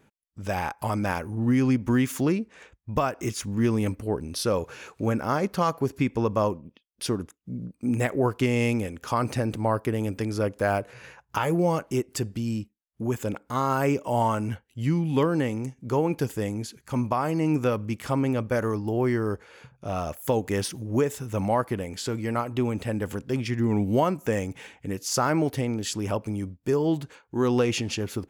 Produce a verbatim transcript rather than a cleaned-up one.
that on that really briefly, but it's really important. So when I talk with people about sort of networking and content marketing and things like that, I want it to be with an eye on you learning, going to things, combining the becoming a better lawyer uh, focus with the marketing. So you're not doing ten different things. You're doing one thing, and it's simultaneously helping you build relationships with